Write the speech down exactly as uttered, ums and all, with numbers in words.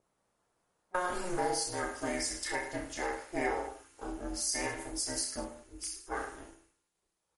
Johnny Messner plays Detective Jack Hill, although San Francisco Police Department.